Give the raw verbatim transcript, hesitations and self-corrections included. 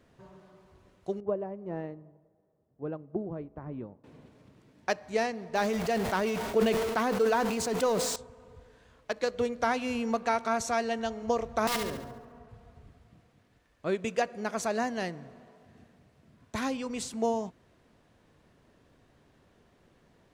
Kung wala niyan, walang buhay tayo. At yan, dahil dyan, tayo konektado lagi sa Diyos. At katuwing tayo'y magkakasala ng mortal o bigat na kasalanan, tayo mismo